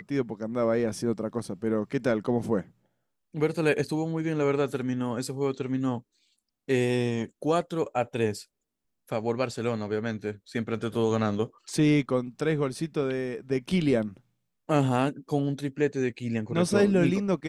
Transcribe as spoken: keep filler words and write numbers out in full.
porque andaba ahí haciendo otra cosa, pero ¿qué tal? ¿Cómo fue? Bertale, estuvo muy bien, la verdad, terminó, ese juego terminó eh, cuatro a tres. Favor Barcelona, obviamente, siempre ante todo ganando. Sí, con tres golcitos de, de Kylian. Ajá, con un triplete de Kylian, No correcto. sabes lo Nico, lindo que